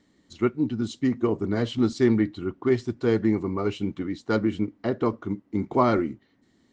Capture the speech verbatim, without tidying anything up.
It's written to the Speaker of the National Assembly to request the tabling of a motion to establish an ad hoc inquiry